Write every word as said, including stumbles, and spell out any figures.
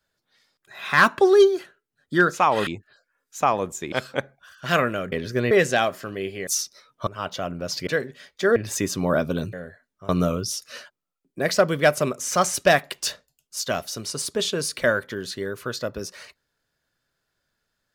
Happily? You're solid. Solid C. I don't know. It's going to phase out for me here on Hotshot Investigator. Jury to see some more evidence on those. Next up, we've got some suspect stuff. Some suspicious characters here. First up is